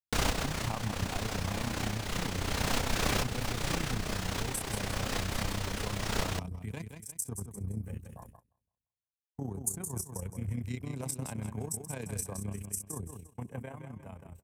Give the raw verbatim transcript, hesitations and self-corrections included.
haben im Allgemeinen direkt zurück in den Weltraum. Hohe Cirruswolken hingegen lassen einen Großteil des Sonnenlichts durch und erwärmen dadurch